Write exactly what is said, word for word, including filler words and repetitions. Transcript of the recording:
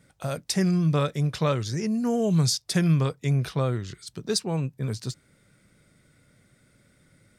uh, timber enclosures, enormous timber enclosures. But this one, you know, is just